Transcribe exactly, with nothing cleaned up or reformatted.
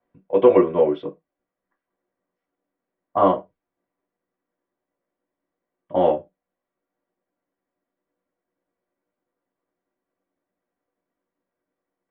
어떤 걸 운동하고 있어? 아, 어,